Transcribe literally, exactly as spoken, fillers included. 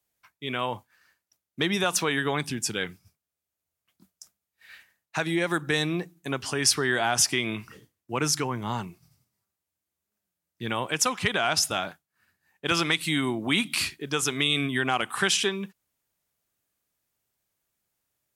You know, maybe that's what you're going through today. Have you ever been in a place where you're asking, what is going on? You know, it's okay to ask that. It doesn't make you weak. It doesn't mean you're not a Christian.